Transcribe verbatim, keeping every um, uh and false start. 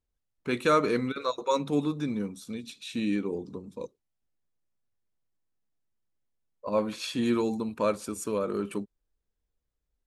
Peki abi Emre Nalbantoğlu dinliyor musun hiç? Şiir oldum falan. Abi şiir oldum parçası var öyle çok.